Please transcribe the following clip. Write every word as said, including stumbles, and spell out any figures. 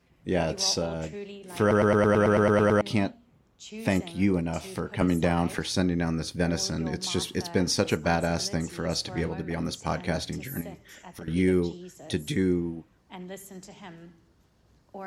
Yeah, it's uh, for I can't thank you enough for coming down, for sending down this venison. It's just, it's been such a badass thing for us to be able to be on this podcasting journey, for you to do and listen to him.